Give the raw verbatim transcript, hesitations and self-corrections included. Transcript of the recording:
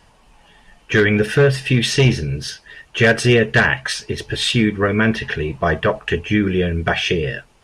During the first few seasons, Jadzia Dax is pursued romantically by Doctor Julian Bashir.